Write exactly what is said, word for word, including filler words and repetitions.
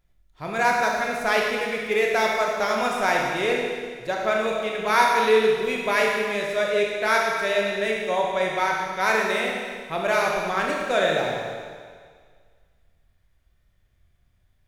हमरा तखन साइकिल विक्रेता पर तामस आबि गेल जखन ओ किनबाक लेल दुइ बाइकमे सँ एकटाक चयन नहि कऽ पयबाक कारणे हमरा अपमानित करय लागल।